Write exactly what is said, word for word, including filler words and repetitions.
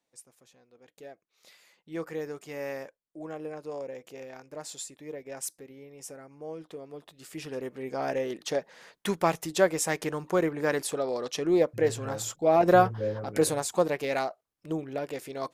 che sta facendo, perché io credo che un allenatore che andrà a sostituire Gasperini sarà molto ma molto difficile replicare il, cioè tu parti già che sai che non puoi replicare il suo lavoro, cioè lui ha preso una squadra, ha preso una squadra che era nulla, che fino a